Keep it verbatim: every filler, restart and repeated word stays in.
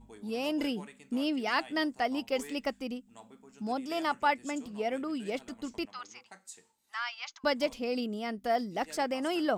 ಏನ್ರಿ ನೀವ್ ಯಾಕ್ ನನ್ ತಲಿ ಕೆಡ್ಸ್ಲಿಕತ್ತೀರಿ? ಮೊದ್ಲಿನ್ ಅಪಾರ್ಟ್‌ಮೆಂಟ್ ಎರ್ಡೂ ಎಷ್ಟ್ ತುಟ್ಟಿ ತೋರ್ಸಿರಿ. ನಾ ಎಷ್ಟ್ ಬಜೆಟ್ ಹೇಳಿನಿ ಅಂತ ಲಕ್ಷ್ ಅದೇನೋ ಇಲ್ಲೋ.